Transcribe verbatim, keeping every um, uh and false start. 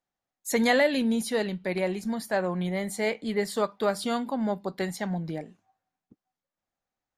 Señala el inicio del imperialismo estadounidense y de su actuación como potencia mundial.